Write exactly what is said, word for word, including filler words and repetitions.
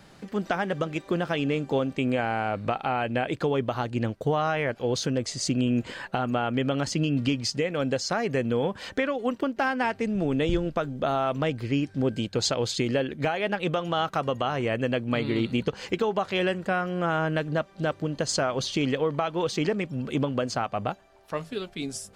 Puntahan, nabanggit ko na kanina yung konting uh, ba, uh, na ikaw ay bahagi ng choir at also nagsisinging, um, uh, may mga singing gigs din on the side, ano? Pero unpuntahan natin muna yung pag-migrate uh, mo dito sa Australia. Gaya ng ibang mga kababayan na nag-migrate mm. dito. Ikaw ba kailan kang uh, nagnap napunta sa Australia or bago Australia, may ibang bansa pa ba? From Philippines,